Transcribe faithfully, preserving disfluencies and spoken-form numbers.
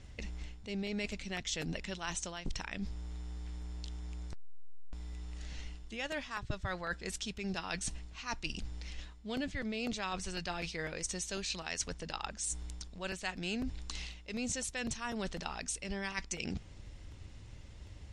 they may make a connection that could last a lifetime. The other half of our work is keeping dogs happy. One of your main jobs as a dog hero is to socialize with the dogs. What does that mean? It means to spend time with the dogs, interacting,